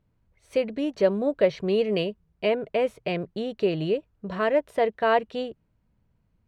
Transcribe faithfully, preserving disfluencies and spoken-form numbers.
सिडबी जम्मू कश्मीर ने M S M E के लिए भारत सरकार की